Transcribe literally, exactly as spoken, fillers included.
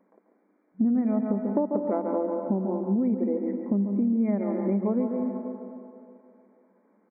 Numerosos fotógrafos como Muybridge consiguieron mejores